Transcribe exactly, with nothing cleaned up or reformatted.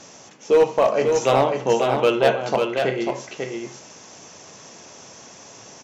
So for example, I have a laptop case. case.